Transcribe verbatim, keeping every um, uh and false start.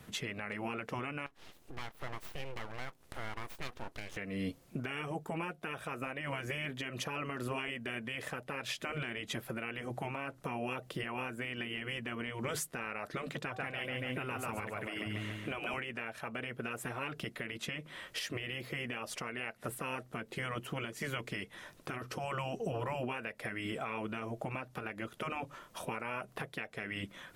چې نړیواله ټولنه د فلسطین دولت په رسمیت وپېژني. د حکومت د خزانه وزیر جیم چالمرز وايي د دې خطر شتون لري چې فدرالي حکومت په واک کې یوازې له یوې دورې وروسته راتلونکي ټاکنې له لاسه ورکوي. نوموړي د خبرې په داسې حال کې کړي چې شمیرې ښیي د استرالیا اقتصاد په تیرو څو لسیزو کې تر ټولو ورو وده کوي او د حکومت په لګښتونو خورا تکیه کوي.